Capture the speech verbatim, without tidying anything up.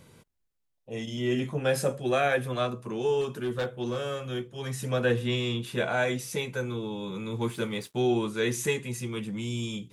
E ele começa a pular de um lado pro outro e vai pulando e pula em cima da gente, aí senta no, no rosto da minha esposa, aí senta em cima de mim.